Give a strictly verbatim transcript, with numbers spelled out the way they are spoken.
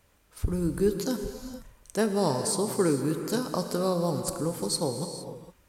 Flugute. Det var så flugute at det var vanskelig å få sove.